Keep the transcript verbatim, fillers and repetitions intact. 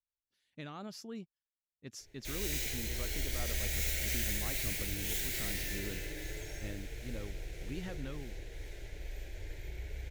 And honestly, it's it's really interesting because I think about it like with, with even my company, what we're trying to do, and, and you know, we have no